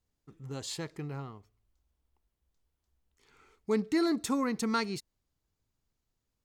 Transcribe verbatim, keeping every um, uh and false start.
the second half. When Dylan tore into Maggie's